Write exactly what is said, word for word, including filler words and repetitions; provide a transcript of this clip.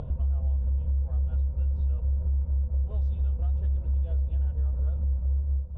don't know how long it'll be before I mess with it. So we'll see though, but I'll check in with you guys again out here on the road.